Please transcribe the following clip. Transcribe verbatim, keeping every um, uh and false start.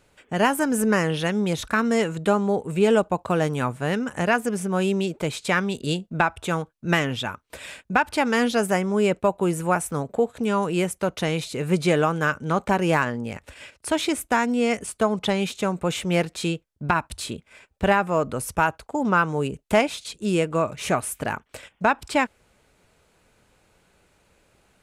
Razem z mężem mieszkamy w domu wielopokoleniowym, razem z moimi teściami i babcią męża. Babcia męża zajmuje pokój z własną kuchnią, jest to część wydzielona notarialnie. Co się stanie z tą częścią po śmierci babci? Prawo do spadku ma mój teść i jego siostra. Babcia